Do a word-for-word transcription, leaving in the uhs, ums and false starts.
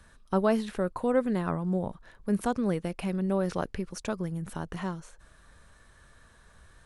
I waited for a quarter of an hour or more, when suddenly there came a noise like people struggling inside the house.